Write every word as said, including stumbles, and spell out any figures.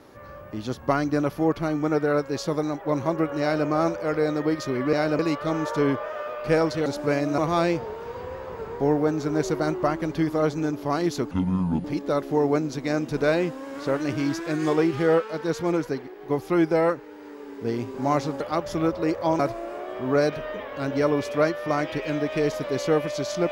He just banged in a four-time winner there at the Southern one hundred in the Isle of Man earlier in the week, so he really comes to Kells here displaying the high. Four wins in this event back in two thousand five, so can he repeat that four wins again today? Certainly he's in the lead here at this one as they go through there. The marshals are absolutely on that red and yellow stripe flag to indicate that the surface is slippery.